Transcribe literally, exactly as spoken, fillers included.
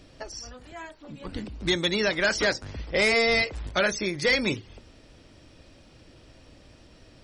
Buenos días, muy bien. Okay. Bienvenida, gracias. Eh, ahora sí, Jamie.